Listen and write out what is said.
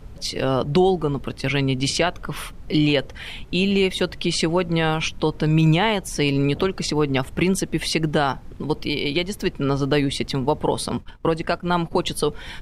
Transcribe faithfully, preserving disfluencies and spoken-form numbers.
долго, на протяжении десятков лет? Или все-таки сегодня что-то меняется, или не только сегодня, а в принципе всегда? Вот я действительно задаюсь этим вопросом. Вроде как нам хочется